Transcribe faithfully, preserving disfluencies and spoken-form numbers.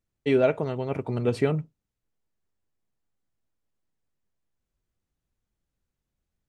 ayudar con alguna recomendación.